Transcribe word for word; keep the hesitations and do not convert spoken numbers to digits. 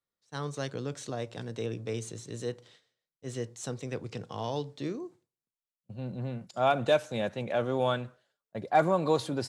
sounds like or looks like on a daily basis? Is it is it something that we can all do? Mm-hmm, mm-hmm. Um, definitely. I think everyone, like everyone goes through the